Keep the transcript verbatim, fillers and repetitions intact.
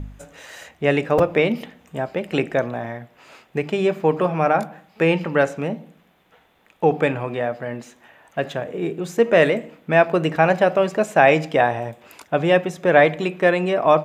यह लिखा हुआ पेंट, यहाँ पे क्लिक करना है। देखिए ये फ़ोटो हमारा पेंट ब्रश में ओपन हो गया है फ्रेंड्स। अच्छा, उससे पहले मैं आपको दिखाना चाहता हूँ इसका साइज़ क्या है। अभी आप इस पर राइट क्लिक करेंगे और